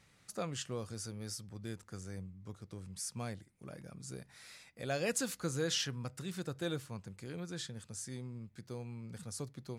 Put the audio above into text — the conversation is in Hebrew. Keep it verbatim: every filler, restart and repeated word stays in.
סתם לשלוח אס אם אס בודד כזה, בוקר טוב עם סמיילי, אולי גם זה. אלא רצף כזה שמטריף את הטלפון, אתם מכירים את זה? שנכנסים פתאום, נכנסות פתאום